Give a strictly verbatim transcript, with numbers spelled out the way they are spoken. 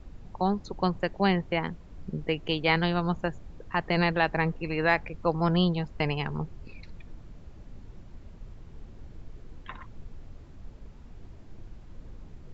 con su consecuencia de que ya no íbamos a, a tener la tranquilidad que como niños teníamos.